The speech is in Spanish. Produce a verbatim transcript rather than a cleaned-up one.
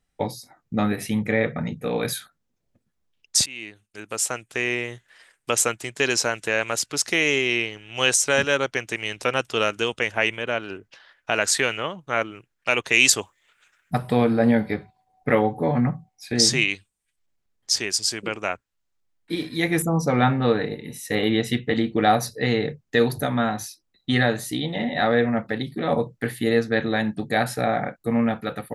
donde se increpan y todo eso. Sí, es bastante, bastante interesante. Además, pues que muestra el arrepentimiento natural de Oppenheimer al, a la acción, ¿no? Al, a lo que hizo. A todo el daño que provocó, ¿no? Sí. Sí, sí, eso sí es verdad. Y ya que estamos hablando de series y películas, eh, ¿te gusta más ir al cine a ver una película o prefieres verla en tu casa con una plataforma?